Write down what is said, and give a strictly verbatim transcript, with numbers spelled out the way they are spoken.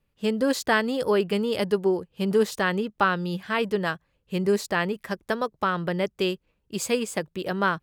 ꯍꯤꯟꯗꯨꯁꯇꯥꯅꯤ ꯑꯣꯏꯒꯅꯤ ꯑꯗꯨꯕꯨ ꯍꯤꯟꯗꯨꯁꯇꯥꯅꯤ ꯄꯥꯝꯃꯤ ꯍꯥꯏꯗꯨꯅ ꯍꯤꯟꯗꯨꯁꯇꯥꯅꯤ ꯈꯛꯇꯃꯛ ꯄꯥꯝꯕ ꯅꯠꯇꯦ, ꯏꯁꯩ ꯁꯛꯄꯤ ꯑꯃ